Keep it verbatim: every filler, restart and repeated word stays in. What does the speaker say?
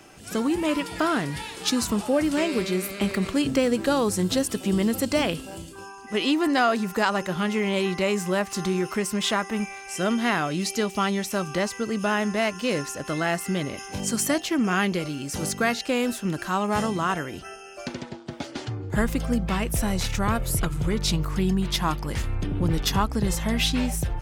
So we made it fun. Choose from forty languages and complete daily goals in just a few minutes a day. But even though you've got like one hundred eighty days left to do your Christmas shopping, somehow you still find yourself desperately buying bad gifts at the last minute. So set your mind at ease with scratch games from the Colorado Lottery. Perfectly bite-sized drops of rich and creamy chocolate. When the chocolate is Hershey's,